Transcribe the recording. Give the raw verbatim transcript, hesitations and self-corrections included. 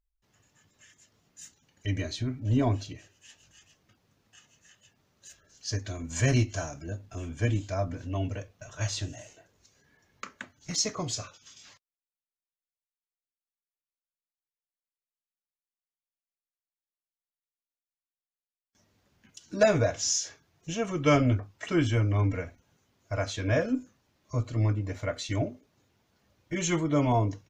Et bien sûr, ni entier. C'est un véritable, un véritable nombre rationnel. Et c'est comme ça. L'inverse. Je vous donne plusieurs nombres rationnels, autrement dit des fractions, et je vous demande